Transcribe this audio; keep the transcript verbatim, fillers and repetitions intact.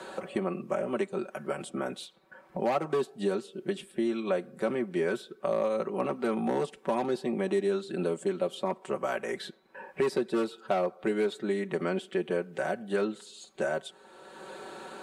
for human biomedical advancements. Water-based gels, which feel like gummy bears, are one of the most promising materials in the field of soft robotics. Researchers have previously demonstrated that gels that